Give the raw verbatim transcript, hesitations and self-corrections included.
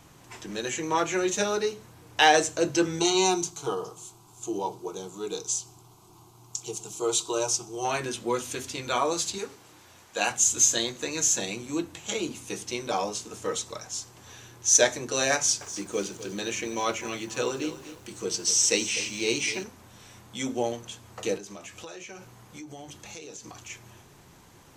Diminishing marginal utility as a demand curve for whatever it is. If the first glass of wine is worth fifteen dollars to you, that's the same thing as saying you would pay fifteen dollars for the first glass. Second glass, because of diminishing marginal utility, because of satiation, you won't get as much pleasure, you won't pay as much.